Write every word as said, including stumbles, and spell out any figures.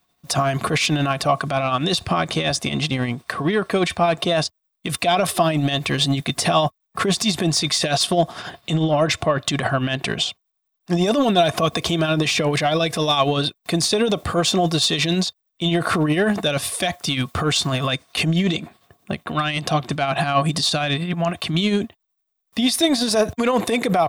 time Christian and I talk about it on this podcast, the Engineering Career Coach podcast. You've got to find mentors, and you could tell Christy's been successful in large part due to her mentors. And the other one that I thought that came out of this show, which I liked a lot, was consider the personal decisions in your career that affect you personally, like commuting. Like Ryan talked about how he decided he didn't want to commute. These things is that we don't think about